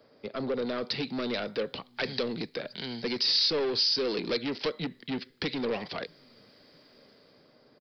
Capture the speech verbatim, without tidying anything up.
I'm gonna now take money out of their pocket. I don't get that. Mm. Like, it's so silly. Like, you're you're you're picking the wrong fight.